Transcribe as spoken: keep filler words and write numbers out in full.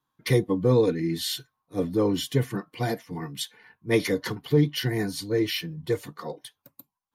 capabilities of those different platforms make a complete translation difficult.